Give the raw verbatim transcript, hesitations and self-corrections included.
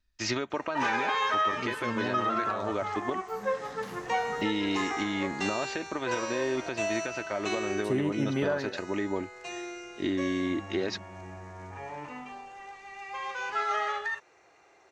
Sí, sí fue por pandemia, o por qué, pero pues ya no nos dejaban jugar fútbol. Y, y no sé, el profesor de educación física sacaba los balones de sí, voleibol y nos podíamos echar voleibol. Y, y eso.